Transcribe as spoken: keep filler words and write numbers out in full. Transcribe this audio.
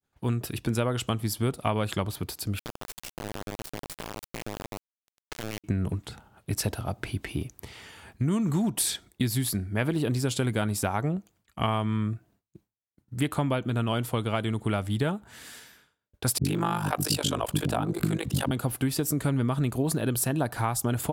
Und ich bin selber gespannt, wie es wird, aber ich glaube, es wird ziemlich und et cetera pp. Nun gut, ihr Süßen, mehr will ich an dieser Stelle gar nicht sagen. Ähm, wir kommen bald mit einer neuen Folge Radio Nukular wieder. Das Thema hat sich ja schon auf Twitter angekündigt. Ich habe meinen Kopf durchsetzen können. Wir machen den großen Adam Sandler Cast. Meine